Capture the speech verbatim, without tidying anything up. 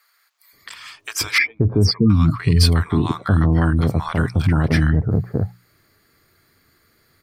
It's a shame that soliloquies are no longer a part of modern literature.